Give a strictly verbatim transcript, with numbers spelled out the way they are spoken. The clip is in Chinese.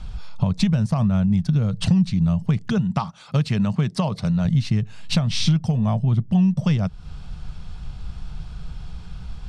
好，基本上呢，你这个冲击呢会更大，而且呢会造成呢一些像失控啊，或者是崩溃啊。